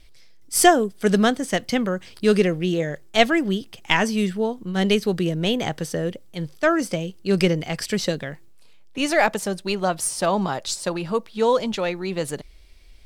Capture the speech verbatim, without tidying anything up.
So, for the month of September, you'll get a re-air every week. As usual, Mondays will be a main episode, and Thursday, you'll get an extra sugar. These are episodes we love so much, so we hope you'll enjoy revisiting.